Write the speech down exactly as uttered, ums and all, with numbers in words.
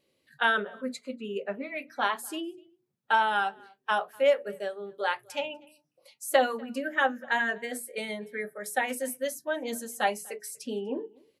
um, which could be a very classy uh, outfit with a little black tank. So we do have uh, this in three or four sizes. This one is a size sixteen.